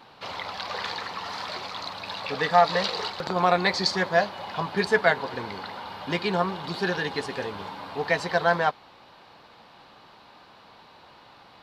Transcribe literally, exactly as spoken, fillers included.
तो देखा आपने, तो हमारा नेक्स्ट स्टेप है, हम फिर से पैड पकड़ेंगे, लेकिन हम दूसरे तरीके से करेंगे। वो कैसे करना है मैं आप